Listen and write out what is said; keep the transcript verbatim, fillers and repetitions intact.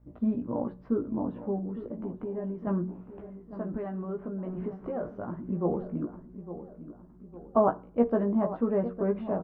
give vores tid, vores fokus, at det er det, der ligesom sådan på en eller anden måde får manifesteret sig i vores liv. Og efter den her to-dages workshop,